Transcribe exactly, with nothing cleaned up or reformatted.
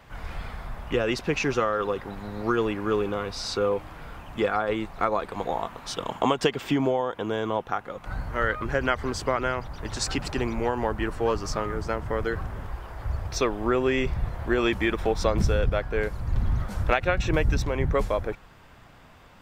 Yeah, these pictures are like really, really nice. So yeah, I, I like them a lot. So I'm gonna take a few more and then I'll pack up. All right, I'm heading out from the spot now. It just keeps getting more and more beautiful as the sun goes down farther. It's a really, really beautiful sunset back there. And I can actually make this my new profile picture.